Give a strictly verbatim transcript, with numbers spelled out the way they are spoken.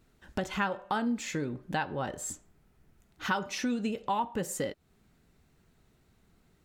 But how untrue that was. How true the opposite.